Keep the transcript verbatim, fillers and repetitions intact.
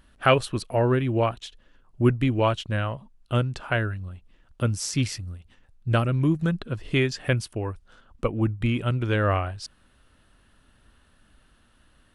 House was already watched, would be watched now untiringly, unceasingly. Not a movement of his henceforth but would be under their eyes.